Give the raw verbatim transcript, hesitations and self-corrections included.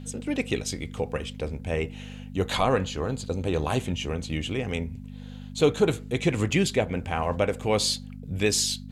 So it's ridiculous. A corporation doesn't pay your car insurance. It doesn't pay your life insurance usually. I mean, so it could have it could have reduced government power, but of course this